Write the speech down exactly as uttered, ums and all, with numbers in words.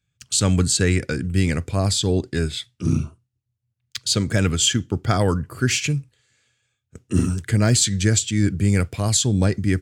Some would say uh, being an apostle is some kind of a superpowered Christian. Can I suggest to you that being an apostle might be a